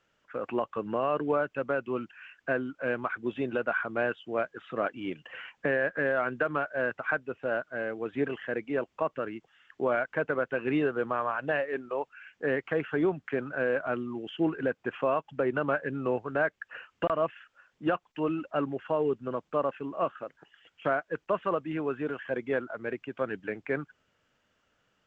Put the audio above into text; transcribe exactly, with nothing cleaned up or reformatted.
في إطلاق النار وتبادل المحجوزين لدى حماس وإسرائيل. عندما تحدث وزير الخارجية القطري وكتب تغريدة بما معناه أنه كيف يمكن الوصول إلى اتفاق بينما أنه هناك طرف يقتل المفاوض من الطرف الآخر، فاتصل به وزير الخارجية الأمريكي توني بلينكن